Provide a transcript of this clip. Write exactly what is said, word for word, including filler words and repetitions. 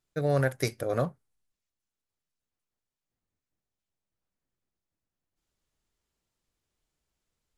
como un artista, ¿o no?